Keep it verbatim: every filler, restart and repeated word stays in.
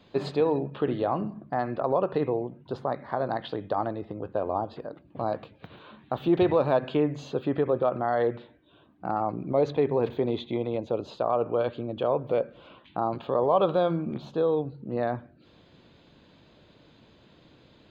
is still pretty young, and a lot of people just like hadn't actually done anything with their lives yet. Like, a few people had had kids, a few people had got married. Um, most people had finished uni and sort of started working a job, but um, for a lot of them, still, yeah,